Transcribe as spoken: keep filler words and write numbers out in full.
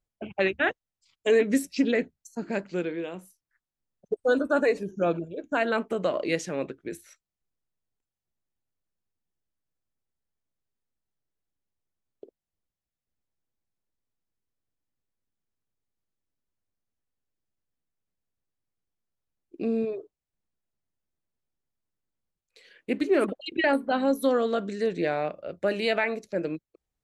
Her yer. Hani biz kirlettik sokakları biraz. Sonra zaten hiçbir problem yok. Tayland'da da yaşamadık biz. Hmm, ya bilmiyorum. Bali biraz daha zor olabilir ya. Bali'ye ben gitmedim.